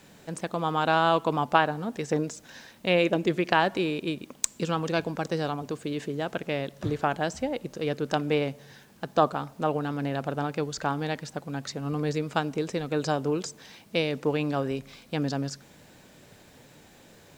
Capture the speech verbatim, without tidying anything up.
Com a mare o com a pare, no? T'hi sents eh, identificat i, i, i és una música que comparteixes amb el teu fill i filla perquè li fa gràcia i, i a tu també et toca d'alguna manera. Per tant, el que buscàvem era aquesta connexió, no només infantil, sinó que els adults eh, puguin gaudir. I a més a més,